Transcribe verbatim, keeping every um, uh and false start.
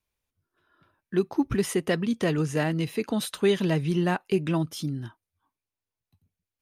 Le couple s'établit à Lausanne et fait construire la villa Églantine.